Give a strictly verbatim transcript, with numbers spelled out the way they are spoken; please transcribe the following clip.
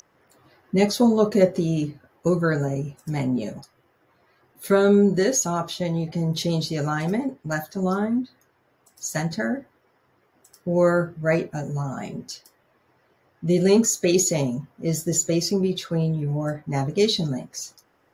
Next, we'll look at the overlay menu. From this option, you can change the alignment, left aligned, center, or right aligned. The link spacing is the spacing between your navigation links.